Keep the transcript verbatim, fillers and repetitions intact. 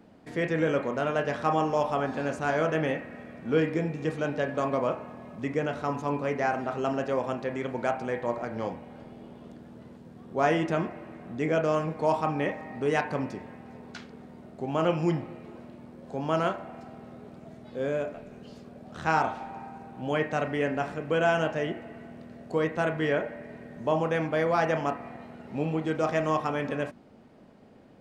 féetale la ko dana la ca xamal loo xamante ne saa yoo demee looy gën di jëflante ak donga ba di gën a xam fa nga koy jaar ndax lam la ca waxante diir bu gàtt lay toog ak ñoom. waaye itam di nga doon koo xam ne du yàkkamti, ku mën a muñ, ku mën a xaar mooy tarbiya. ndax bëraana tey koy tarbiya ba mu dem bay waaj a mat mu mujj doxe noo xamante ne